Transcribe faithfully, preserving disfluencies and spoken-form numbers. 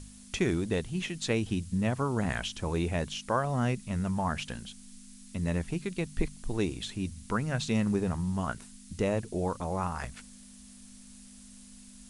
Two, that he should say he'd never rest till he had Starlight and the Marstons, and that if he could get picked police, he'd bring us in within a month, dead or alive.